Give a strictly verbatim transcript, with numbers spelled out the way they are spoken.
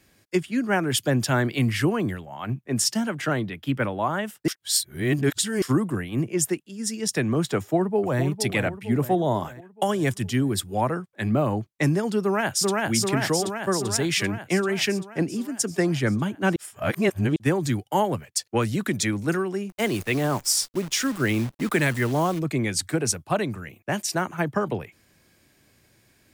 If you'd rather spend time enjoying your lawn instead of trying to keep it alive, TruGreen is the easiest and most affordable way affordable to get a beautiful way. lawn. All you have to do is water and mow, and they'll do the rest. The rest Weed the control, rest, fertilization, the rest, aeration, the rest, and even some things you might not even. They'll do all of it, while you can do literally anything else. With TruGreen, you can have your lawn looking as good as a putting green. That's not hyperbole.